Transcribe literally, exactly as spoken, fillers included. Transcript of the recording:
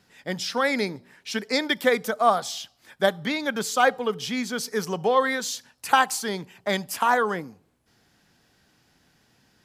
And training should indicate to us that being a disciple of Jesus is laborious, taxing, and tiring.